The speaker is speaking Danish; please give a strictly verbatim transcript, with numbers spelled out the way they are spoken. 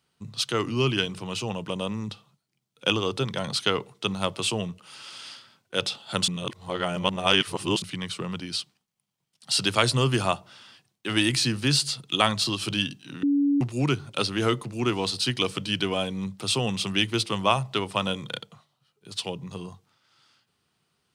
skrev yderligere informationer, blandt andet allerede dengang skrev den her person, at han sådan har gammel nej for fødelsen Phoenix Remedies. Så det er faktisk noget, vi har, jeg vil ikke sige vidst lang tid, fordi vi kunne bruge det. Altså, vi har jo ikke kunne bruge det i vores artikler, fordi det var en person, som vi ikke vidste, hvem var. Det var fra en, jeg tror, den hed